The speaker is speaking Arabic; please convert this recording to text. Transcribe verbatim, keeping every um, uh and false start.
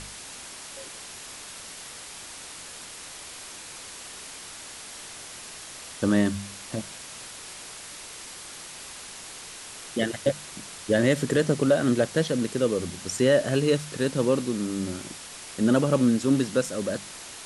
تمام. يعني يعني هي فكرتها كلها، انا ما لعبتهاش قبل كده برضو، بس هي هل هي فكرتها برضو ان ان انا بهرب من زومبيز بس او بقى